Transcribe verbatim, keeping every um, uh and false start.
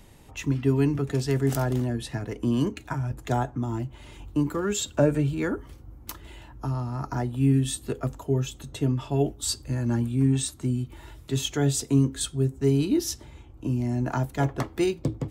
Watch me doing, because everybody knows how to ink. I've got my inkers over here. Uh, I used, the, of course, the Tim Holtz, and I used the Distress inks with these. And I've got the big